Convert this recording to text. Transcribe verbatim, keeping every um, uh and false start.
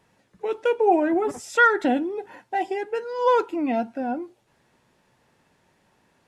But the boy was certain that he had been looking at them.